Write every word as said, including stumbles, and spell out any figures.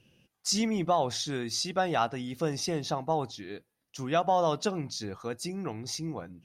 机密报是西班牙的一份线上报纸，主要报道政治和金融新闻。